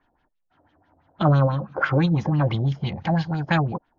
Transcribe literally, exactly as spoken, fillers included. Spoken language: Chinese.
当然我可以这么理解，但是在我